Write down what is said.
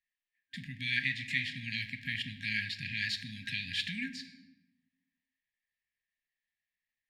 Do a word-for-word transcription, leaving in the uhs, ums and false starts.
to provide educational and occupational guidance to high school and college students,